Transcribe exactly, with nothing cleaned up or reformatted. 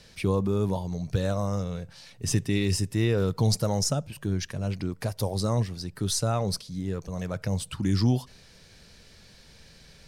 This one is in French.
puis oh, bah, voir mon père. Hein. Et c'était, c'était constamment ça, puisque jusqu'à l'âge de quatorze ans, je faisais que ça. On skiait pendant les vacances tous les jours.